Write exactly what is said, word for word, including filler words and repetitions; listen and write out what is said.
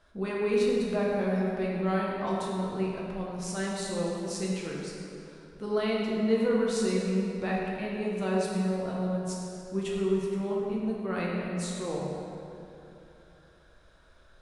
Where wheat and tobacco have been grown alternately upon the same soil for centuries, the land never receiving back any of those mineral elements which were withdrawn in the grain and straw.